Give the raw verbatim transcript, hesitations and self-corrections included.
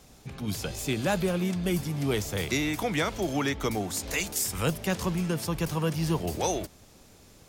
pouces. C'est la berline made in U S A. Et combien pour rouler comme aux States? vingt-quatre mille neuf cent quatre-vingt-dix euros. Wow!